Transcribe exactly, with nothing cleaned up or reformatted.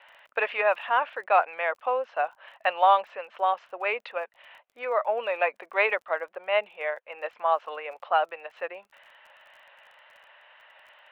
But if you have half forgotten Mariposa, and long since lost the way to it, you are only like the greater part of the men here in this mausoleum club in the city.